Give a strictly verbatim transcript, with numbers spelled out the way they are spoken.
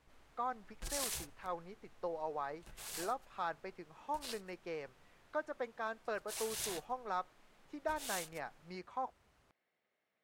ก้อนพิกเซลสีเทานี้ติดตัวเอาไว้แล้วผ่านไปถึงห้องหนึ่งในเกมก็จะเป็นการเปิดประตูสู่ห้องลับที่ด้านในเนี่ยมีข้อ